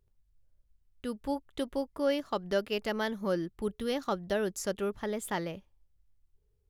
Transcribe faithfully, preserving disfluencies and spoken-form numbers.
টুপুক টুপুকৈ শব্দকেইটামান হল পুতুৱে শব্দৰ উৎসটোৰ ফালে চালে